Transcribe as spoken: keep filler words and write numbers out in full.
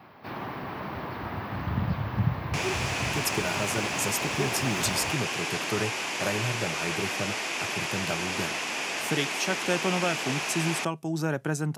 Vždycky nahrazen zastupujícími říšskými protektory Reinhardem Heydrichem a Kurtem Dallugem. Frick však v této nové funkci zůstal pouze reprezentant